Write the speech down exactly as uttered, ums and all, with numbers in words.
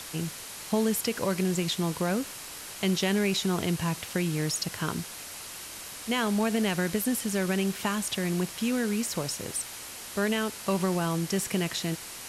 holistic organizational growth, and generational impact for years to come. Now, more than ever, businesses are running faster and with fewer resources. Burnout, overwhelm, disconnection,